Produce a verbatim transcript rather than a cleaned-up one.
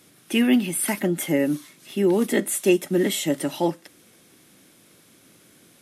During his second term, he ordered state militia to halt